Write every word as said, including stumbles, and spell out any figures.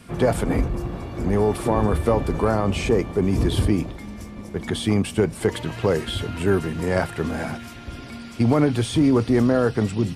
deafening, and the old farmer felt the ground shake beneath his feet. But Qasim stood fixed in place, observing the aftermath. He wanted to see what the Americans would